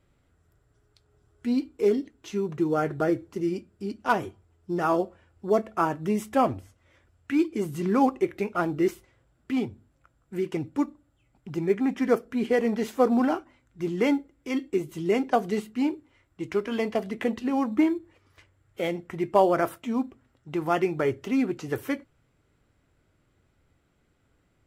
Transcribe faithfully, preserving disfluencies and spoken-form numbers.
P L cube divided by three E I. Now, what are these terms? P is the load acting on this beam. We can put the magnitude of P here in this formula. The length L is the length of this beam, the total length of the cantilever beam, and to the power of cube dividing by three, which is a fifth.